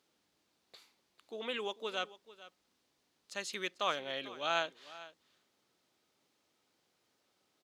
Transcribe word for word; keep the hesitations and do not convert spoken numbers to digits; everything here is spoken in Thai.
กูไม่รู้ว่ากูจะใช้ชีวิตต่อยังไงหรือว่า